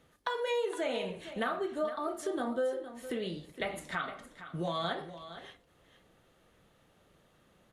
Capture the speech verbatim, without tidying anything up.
Amazing. Now we go on to number three. Let's count. One,